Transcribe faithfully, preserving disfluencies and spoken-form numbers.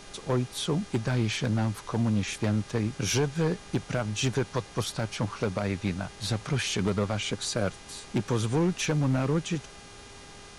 Ojcu i daje się nam w Komunii Świętej żywy i prawdziwy pod postacią chleba i wina. Zaproście Go do waszych serc i pozwólcie Mu narodzić